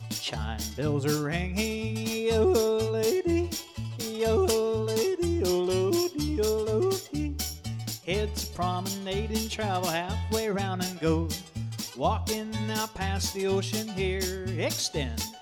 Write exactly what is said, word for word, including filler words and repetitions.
Chime bells are ringing, oh lady, oh lady, oh lady, oh lady. Heads promenading, travel halfway round and go. Walking out past the ocean here, extend